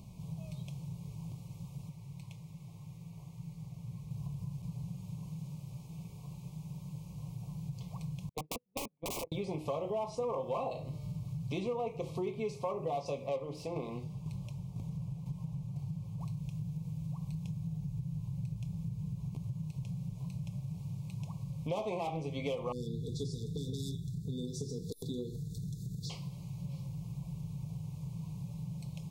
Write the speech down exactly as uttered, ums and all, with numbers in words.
Using photographs though, or what? These are like the freakiest photographs I've ever seen. Nothing happens if you get it wrong. It's just like, and then it's just like, thank you.